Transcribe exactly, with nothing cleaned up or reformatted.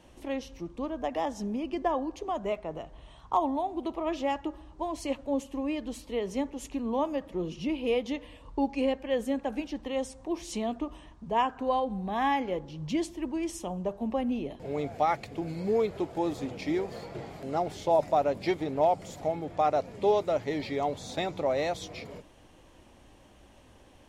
infraestrutura da Gasmig da última década. Ao longo do projeto, vão ser construídos trezentos quilômetros de rede, o que representa vinte e três por cento da atual malha de distribuição da companhia. Um impacto muito positivo, não só para Divinópolis, como para toda a região centro-oeste.